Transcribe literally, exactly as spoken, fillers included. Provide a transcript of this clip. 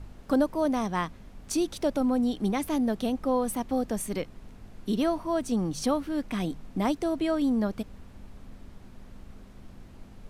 このコーナーは地域とともに皆さんの健康をサポートする医療法人消風会内藤病院の